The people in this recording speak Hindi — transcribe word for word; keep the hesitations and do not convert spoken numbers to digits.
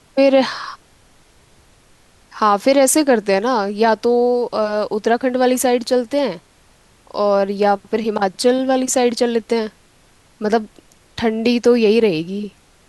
फिर हाँ, फिर ऐसे करते हैं ना, या तो अ, उत्तराखंड वाली साइड चलते हैं, और या फिर हिमाचल वाली साइड चल लेते हैं। मतलब ठंडी तो यही रहेगी।